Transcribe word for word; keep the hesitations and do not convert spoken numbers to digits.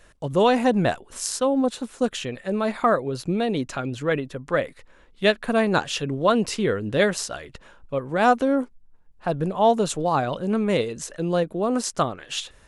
Although I had met with so much affliction, and my heart was many times ready to break, yet could I not shed one tear in their sight, but rather had been all this while in a maze, and like one astonished.